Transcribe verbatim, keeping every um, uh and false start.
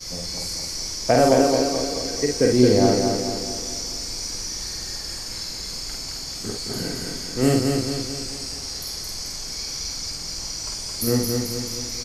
فأنا الحتة دي يعني